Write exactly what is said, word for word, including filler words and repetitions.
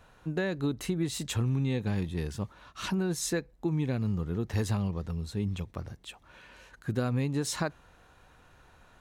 근데 그 티비씨 젊은이의 가요제에서 하늘색 꿈이라는 노래로 대상을 받으면서 인정받았죠. 그 다음에 이제 사